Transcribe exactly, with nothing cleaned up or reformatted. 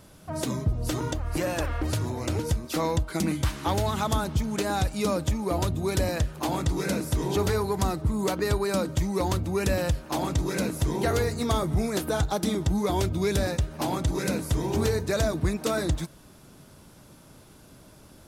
Coming. I want have my Jew there, your Jew, I want to do it. I want to do it so. Chauffeur with my crew, I bet where Jew, I want to do it. I want to do it so. Carry in my room and start adding room, I want to do it. I want to do it so. Do it till winter and